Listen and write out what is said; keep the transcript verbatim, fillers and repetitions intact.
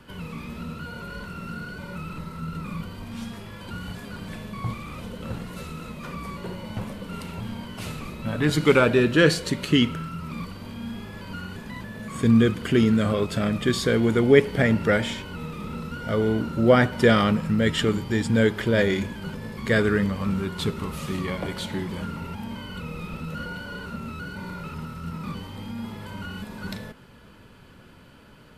Now, it is a good idea just to keep the nib clean the whole time. Just so with a wet paintbrush, I will wipe down and make sure that there's no clay gathering on the tip of the uh, extruder.